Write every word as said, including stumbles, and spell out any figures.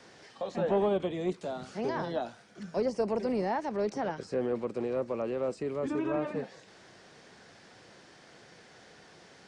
José. Un poco de periodista. Venga. Venga. Oye, es tu oportunidad, aprovechala. Esa es mi oportunidad, pues la lleva, sirva, sirva.